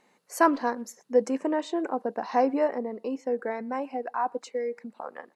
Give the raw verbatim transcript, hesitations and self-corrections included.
Sometimes, the definition of a behavior in an ethogram may have arbitrary component.